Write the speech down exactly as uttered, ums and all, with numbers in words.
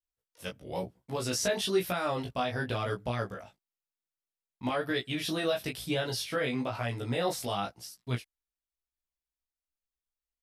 The, whoa. Was essentially found by her daughter Barbara. Margaret usually left a key on a string behind the mail slot, which